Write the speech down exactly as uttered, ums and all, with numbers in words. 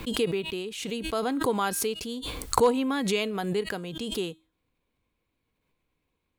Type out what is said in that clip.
کے بیٹے شری پون کمار سیٹھی کوہیما جین مندر کمیٹی کے